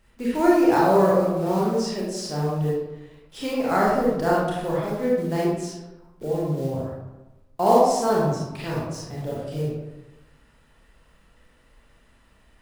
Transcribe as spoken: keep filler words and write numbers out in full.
Before the hour of wands had sounded, King Arthur dubbed for hundred knights or more, all sons of counts and of kings.